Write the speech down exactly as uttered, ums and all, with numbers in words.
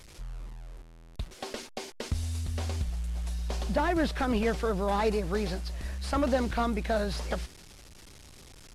Divers come here for a variety of reasons. Some of them come because they're